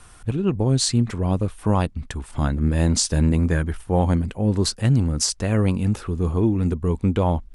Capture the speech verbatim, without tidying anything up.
The little boy seemed rather frightened to find the man standing there before him and all those animals staring in through the hole in the broken door.